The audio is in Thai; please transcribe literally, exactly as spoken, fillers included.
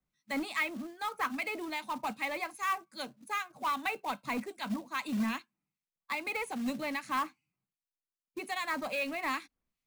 แต่นี่ไอ้นอกจากไม่ได้ดูแลความปลอดภัยแล้วยังสร้างเกิดสร้างความไม่ปลอดภัยขึ้นกับลูกค้าอีกนะไอ้ไม่ได้สำนึกเลยนะคะพิจารณาตัวเองด้วยนะ